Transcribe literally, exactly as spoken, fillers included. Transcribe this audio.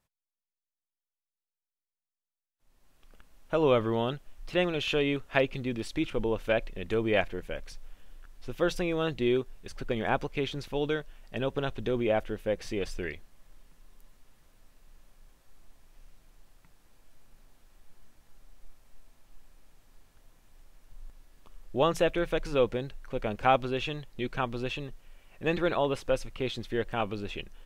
Hello everyone. Today I'm going to show you how you can do the speech bubble effect in Adobe After Effects. So the first thing you want to do is click on your Applications folder and open up Adobe After Effects C S three. Once After Effects is opened, click on Composition, New Composition, and enter in all the specifications for your composition.